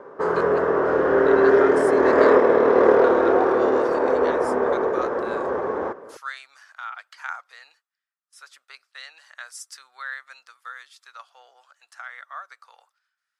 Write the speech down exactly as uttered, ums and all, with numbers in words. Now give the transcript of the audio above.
in the hot seat again. Uh, you guys heard about the frame uh, cabin, such a big thing as to where even The Verge did a whole entire article